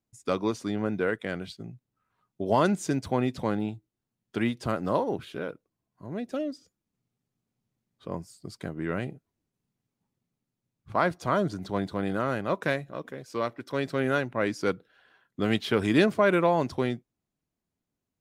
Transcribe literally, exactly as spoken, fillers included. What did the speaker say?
It's Douglas Lima and Derek Anderson. Once in twenty twenty, three times. No, shit. How many times? So this can't be right. Five times in twenty twenty-nine. Okay, okay. So after twenty twenty-nine, probably said, let me chill. He didn't fight at all in twenty